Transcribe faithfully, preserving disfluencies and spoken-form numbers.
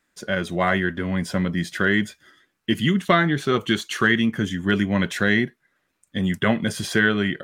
as why you're doing some of these trades. If you find yourself just trading because you really want to trade and you don't necessarily